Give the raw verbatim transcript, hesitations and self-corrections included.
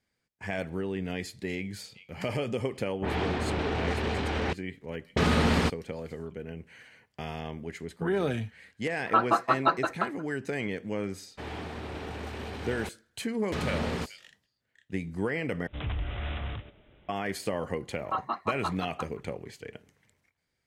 had really nice digs. Uh, the hotel was really super nice, which was crazy. Like, the best hotel I've ever been in, um, which was crazy. Really? Yeah, it was. And it's kind of a weird thing. It was, there's two hotels. The Grand American five-star hotel. That is not the hotel we stayed in.